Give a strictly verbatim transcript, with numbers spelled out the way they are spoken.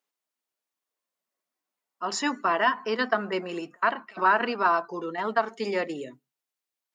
El seu pare era també militar que va arribar a coronel d'artilleria.